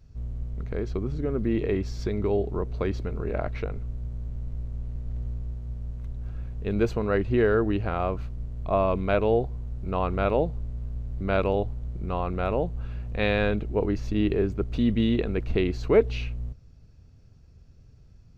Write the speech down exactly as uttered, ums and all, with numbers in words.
Okay, so this is going to be a single replacement reaction. In this one right here, we have uh, metal, non-metal, metal, non-metal, and what we see is the P B and the K switch.